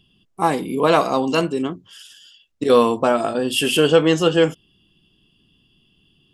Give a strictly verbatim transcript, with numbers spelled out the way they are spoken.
Ah, igual a- abundante, ¿no? Digo, para, yo, yo, yo pienso yo.